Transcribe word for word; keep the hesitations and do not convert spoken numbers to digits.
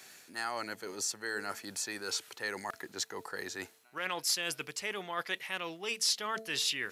now, and if it was severe enough, you'd see this potato market just go crazy. Reynolds says the potato market had a late start this year.